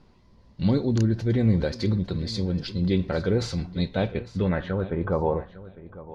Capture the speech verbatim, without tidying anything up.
Мы удовлетворены достигнутым на сегодняшний день прогрессом на этапе до начала переговоров.